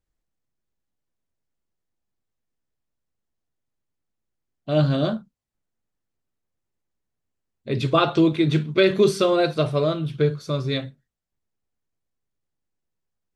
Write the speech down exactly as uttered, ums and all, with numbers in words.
Aham. É de batuque, de percussão, né? Tu tá falando de percussãozinha.